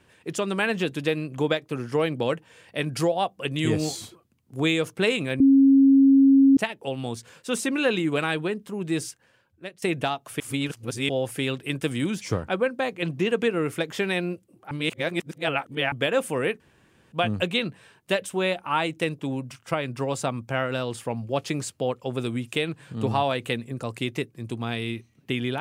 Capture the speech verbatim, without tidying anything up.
It's on the manager to then go back to the drawing board and draw up a new yes. way of playing, an attack almost. So similarly, when I went through this, let's say, dark field or failed interviews, sure. I went back and did a bit of reflection, and I mean, I'm better for it. But mm. again, that's where I tend to try and draw some parallels from watching sport over the weekend mm. to how I can inculcate it into my daily life.